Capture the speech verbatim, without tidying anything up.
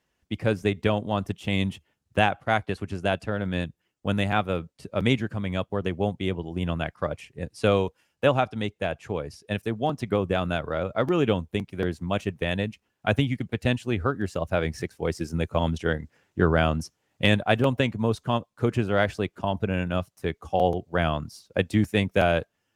because they don't want to change that practice, which is that tournament, when they have a, a major coming up where they won't be able to lean on that crutch. So they'll have to make that choice. And if they want to go down that route, I really don't think there's much advantage. I think you could potentially hurt yourself having six voices in the comms during your rounds. And I don't think most com- coaches are actually competent enough to call rounds. I do think that